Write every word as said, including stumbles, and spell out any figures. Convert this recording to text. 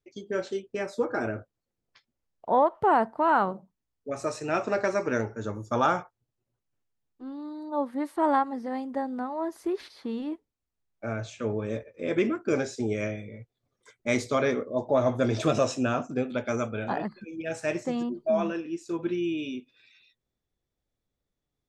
aqui que eu achei que é a sua cara. Opa, qual? O Assassinato na Casa Branca, já ouviu falar? Hum, ouvi falar, mas eu ainda não assisti. Ah, show. É, é bem bacana, assim. É, é a história, ocorre, obviamente, um assassinato dentro da Casa Branca, Ah, e a série se sim, desenrola sim. ali sobre